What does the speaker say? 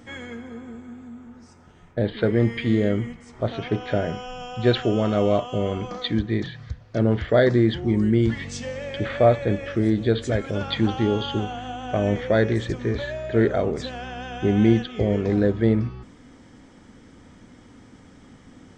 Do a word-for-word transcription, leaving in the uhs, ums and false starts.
and seven p m Pacific time, just for one hour on Tuesdays. And on Fridays we meet to fast and pray, just like on Tuesday also. But on Fridays it is three hours. We meet on eleven